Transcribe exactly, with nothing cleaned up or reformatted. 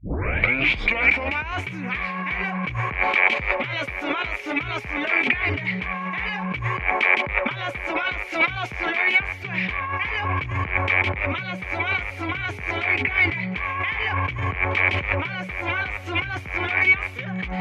Strike on my hustle. Malasu, malasu, malasu, Larry Gang. Malasu, malasu, malasu, Larry Aswa. Malasu, malasu, malasu, Larry Gang. Malasu, malasu, malasu, Larry Aswa.